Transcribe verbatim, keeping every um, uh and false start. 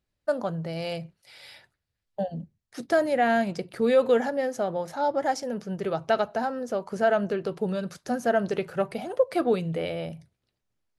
하는 건데 어 부탄이랑 이제 교역을 하면서 뭐 사업을 하시는 분들이 왔다 갔다 하면서 그 사람들도 보면 부탄 사람들이 그렇게 행복해 보인대.